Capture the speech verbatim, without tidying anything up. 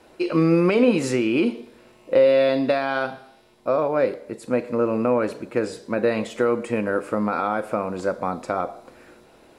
Mini Z, and uh, oh wait, it's making a little noise because my dang strobe tuner from my iPhone is up on top.